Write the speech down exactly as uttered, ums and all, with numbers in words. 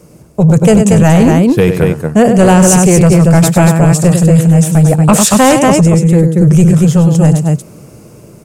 op bekend terrein. Zeker. De laatste keer dat we elkaar spraken was ter gelegenheid van je afscheid als directeur publieke gezondheid